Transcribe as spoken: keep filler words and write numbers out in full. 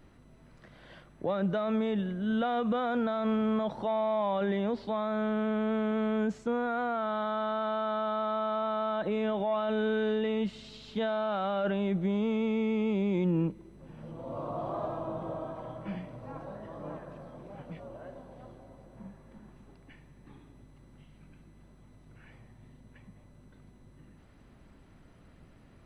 ودم لبنا خالصا سائغا للشاربين